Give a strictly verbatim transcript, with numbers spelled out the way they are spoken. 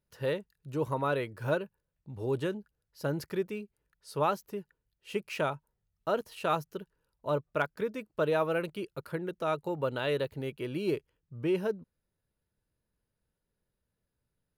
है जो हमारे घर, भोजन, संस्कृति, स्वास्थ्य, शिक्षा, अर्थशास्त्र और प्राकृतिक पर्यावरण की अखंडता को बनाए रखने के लिए बेहद